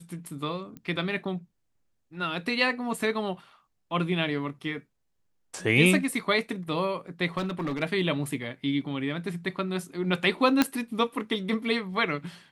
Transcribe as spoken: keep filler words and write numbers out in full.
Street dos, que también es como... No, este ya como se ve como ordinario, porque piensa Sí. que si jugáis Street dos, estáis jugando por los gráficos y la música. Y como evidentemente si estáis jugando... es- No estáis jugando Street dos porque el gameplay es bueno.